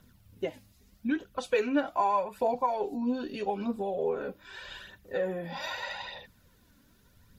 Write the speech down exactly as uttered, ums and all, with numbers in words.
ja, nyt og spændende, og foregår ude i rummet, hvor øh, øh,